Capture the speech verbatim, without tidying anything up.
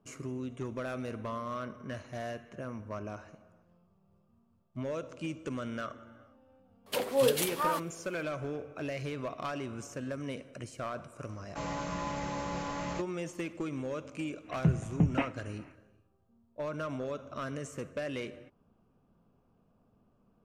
शुरू जो बड़ा मेहरबान नहायत रहम वाला है। मौत की तमन्ना। नबी अकरम सल्लल्लाहु अलैहि वसल्लम ने इरशाद फरमाया, तुम में से कोई मौत की आरज़ू ना करे और ना मौत आने से पहले